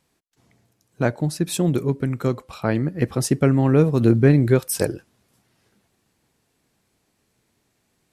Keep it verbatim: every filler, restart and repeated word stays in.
La conception de OpenCog Prime est principalement l'œuvre de Ben Goertzel.